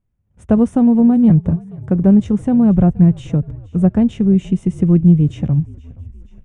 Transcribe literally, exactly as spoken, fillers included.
С того самого момента, когда начался мой обратный отсчет, заканчивающийся сегодня вечером.